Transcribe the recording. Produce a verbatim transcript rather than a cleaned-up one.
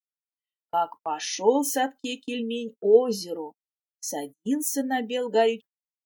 Как пошел Садке Кельмень озеру, садился на бел горючий